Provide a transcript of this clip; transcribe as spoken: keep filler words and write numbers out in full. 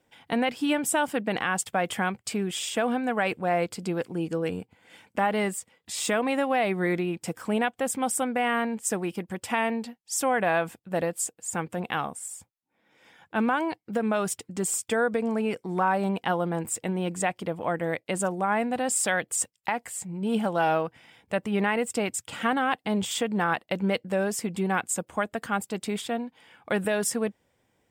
and that he himself had been asked by Trump to show him the right way to do it legally. That is, show me the way, Rudy, to clean up this Muslim ban so we could pretend, sort of, that it's something else. Among the most disturbingly lying elements in the executive order is a line that asserts ex nihilo that the United States cannot and should not admit those who do not support the Constitution or those who would